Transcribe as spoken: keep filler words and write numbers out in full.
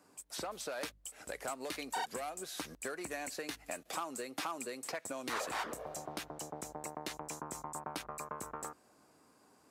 Some say they come looking for drugs, dirty dancing, and pounding, pounding techno music.